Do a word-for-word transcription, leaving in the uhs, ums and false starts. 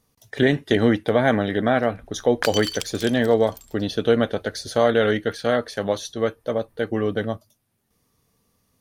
Klienti ei huvita vähimalgi määral, kus kaupa hoitakse senikaua, kuni see toimetatakse saalijale õigeks ajaks ja vastuvõetavate kuludega.